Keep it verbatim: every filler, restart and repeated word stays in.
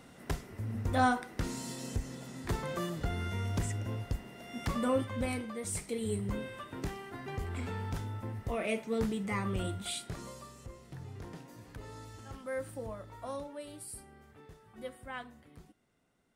The don't bend the screen or it will be damaged. Number four, always defrag